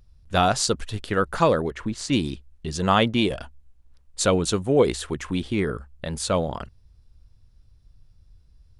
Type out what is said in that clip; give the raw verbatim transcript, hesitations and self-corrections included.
Thus, a particular color which we see is an idea. So is a voice which we hear, and so on.